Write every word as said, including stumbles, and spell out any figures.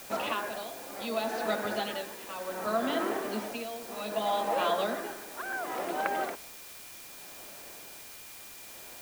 Capital, U S Representative Howard Berman, Lucille Roybal Allard.